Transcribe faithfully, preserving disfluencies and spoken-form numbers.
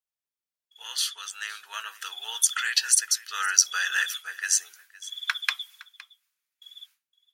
Walsh was named one of the world's greatest explorers by Life magazine.